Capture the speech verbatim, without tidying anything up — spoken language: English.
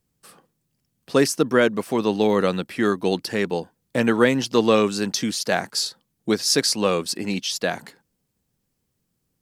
Place the bread before the Lord on the pure gold table, and arrange the loaves in two stacks, with six loaves in each stack.